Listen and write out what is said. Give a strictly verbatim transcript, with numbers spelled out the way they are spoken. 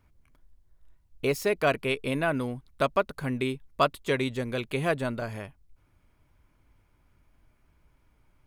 ਇਸੇ ਕਰਕੇ ਇਨ੍ਹਾਂ ਨੂੰ ਤਪਤ ਖੰਡੀ ਪਤਝੜੀ ਜੰਗਲ ਕਿਹਾ ਜਾਂਦਾ ਹੈ।